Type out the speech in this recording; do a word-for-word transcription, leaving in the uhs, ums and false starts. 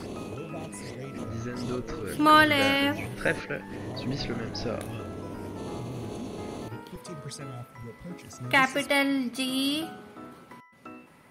Une dizaine d'autres euh, trèfles subissent le même sort. Capital G